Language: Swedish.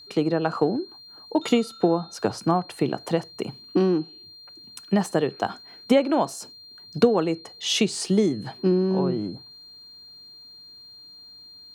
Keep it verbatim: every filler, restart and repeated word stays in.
lycklig relation. Och kryss på ska snart fylla trettio. Mm. Nästa ruta. Diagnos. Dåligt kyssliv. Mm. Oj.